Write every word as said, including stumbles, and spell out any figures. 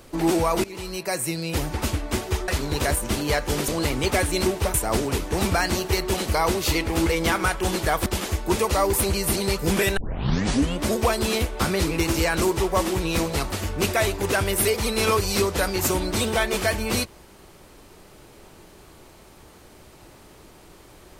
Mungu wawili nikazimia, nikasikia tumzune nikazinduka, Saule tumbanike tumkaushe tule nyama tumtafu kutoka usingizini, kumbe mkubwa nye ameniletea ndoto kwa kunionya, nikaikuta message niloiota miso mjinga nikadelete.